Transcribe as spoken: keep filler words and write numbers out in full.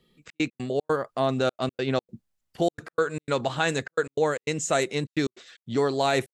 take more on the, on the, you know, pull the curtain, you know, behind the curtain, more insight into your life